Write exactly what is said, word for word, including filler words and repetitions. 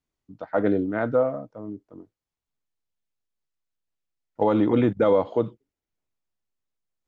ده حاجة للمعدة، تمام تمام. هو اللي يقول لي الدواء خد.